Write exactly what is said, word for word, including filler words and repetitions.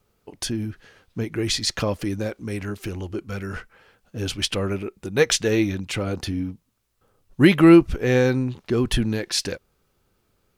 to make Gracie's coffee, and that made her feel a little bit better as we started the next day and tried to regroup and go to next step.